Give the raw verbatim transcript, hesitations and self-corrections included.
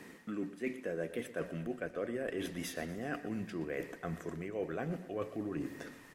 L'objecte d'aquesta convocatòria és dissenyar un joguet amb formigó blanc o acolorit.